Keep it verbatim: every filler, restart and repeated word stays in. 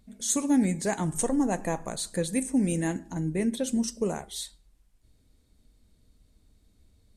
S'organitza en forma de capes que es difuminen en ventres musculars.